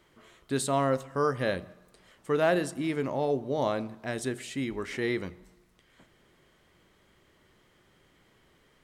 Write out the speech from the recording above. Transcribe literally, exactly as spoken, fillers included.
dishonoreth her head, for that is even all one as if she were shaven.